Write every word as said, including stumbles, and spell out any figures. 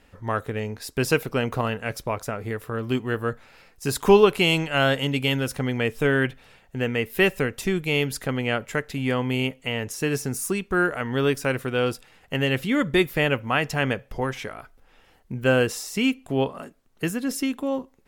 marketing. Specifically, I'm calling Xbox out here for Loot River. It's this cool looking uh, indie game that's coming May third. And then May fifth are two games coming out, Trek to Yomi and Citizen Sleeper. I'm really excited for those. And then if you're a big fan of My Time at Portia, the sequel, is it a sequel?